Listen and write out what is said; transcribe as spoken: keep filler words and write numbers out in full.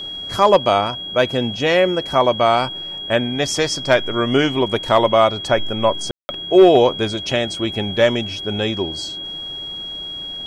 colour bar, they can jam the colour bar and necessitate the removal of the colour bar to take the knots out, or there's a chance we can damage the needles.